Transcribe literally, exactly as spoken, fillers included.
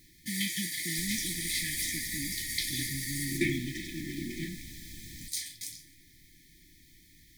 Eyes have plans over the past six months.